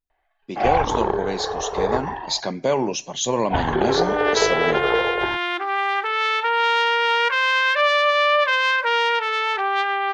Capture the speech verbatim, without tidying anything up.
Piqueu els dos rovells que us queden, escampeu-los per sobre la maionesa i serviu.